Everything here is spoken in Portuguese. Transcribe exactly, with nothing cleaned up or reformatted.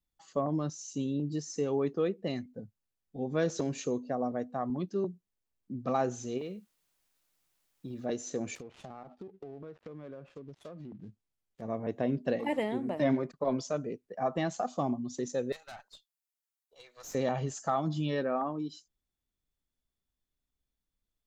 forma, assim, de ser oito ou oitenta. Ou vai ser um show que ela vai estar muito blasé e vai ser um show chato, ou vai ser o melhor show da sua vida. Ela vai estar entregue. E não Caramba. tem muito como saber. Ela tem essa fama, não sei se é verdade. E aí você arriscar um dinheirão e